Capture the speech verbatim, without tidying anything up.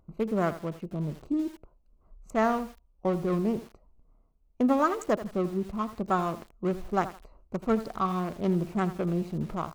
Figure out what you're going to keep, sell, or donate. In the last episode, we talked about reflect, the first R in the transformation process.